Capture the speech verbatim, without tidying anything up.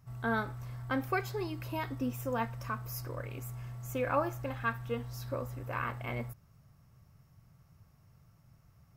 Um, unfortunately, you can't deselect top stories, so you're always going to have to scroll through that, and it's